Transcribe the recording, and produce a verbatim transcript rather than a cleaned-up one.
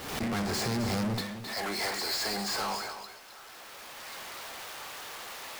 by the same hand, and we have the same soul.